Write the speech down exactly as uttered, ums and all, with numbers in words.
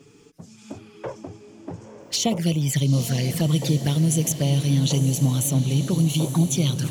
Chaque valise Rimowa est fabriquée par nos experts et ingénieusement assemblée pour une vie entière de